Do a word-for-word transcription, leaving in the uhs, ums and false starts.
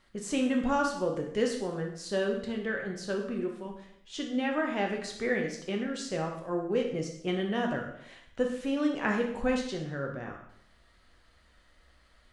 It seemed impossible that this woman, so tender and so beautiful, should never have experienced in herself or witnessed in another the feeling I had questioned her about.